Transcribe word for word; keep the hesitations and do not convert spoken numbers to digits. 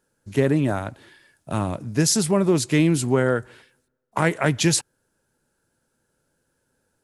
getting at. Uh, this is one of those games where I, I just